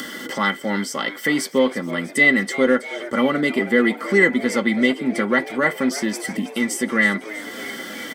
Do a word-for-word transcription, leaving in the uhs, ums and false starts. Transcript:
platforms like Facebook and LinkedIn and Twitter, but I want to make it very clear because I'll be making direct references to the Instagram